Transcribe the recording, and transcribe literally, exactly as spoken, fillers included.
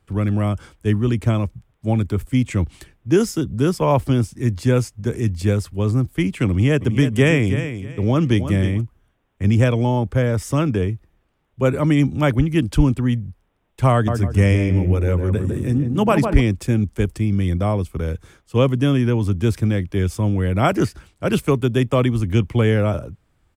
to run him around. They really kind of wanted to feature him. This this offense, it just it just wasn't featuring him. He had the, big, had the game, big game, the one big one game, big. and he had a long pass Sunday. But, I mean, Mike, when you're getting two and three targets Target a game, game or whatever, whatever. They, and, and nobody's nobody, paying ten, fifteen million dollars for that. So evidently there was a disconnect there somewhere. And I just I just felt that they thought he was a good player. I,